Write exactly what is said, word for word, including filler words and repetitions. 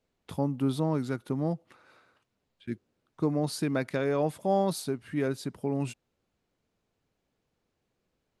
trente-deux ans exactement. J'ai commencé ma carrière en France, et puis elle s'est prolongée